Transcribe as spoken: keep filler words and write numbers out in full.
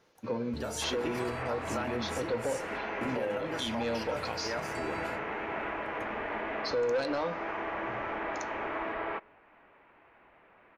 I'm going to show you how to use Autobot for email broadcast. So right now,